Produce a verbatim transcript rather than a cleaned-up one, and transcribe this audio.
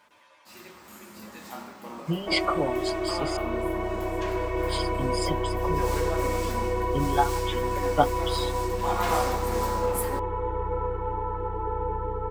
These caused systems in subsequent enlarging bumps.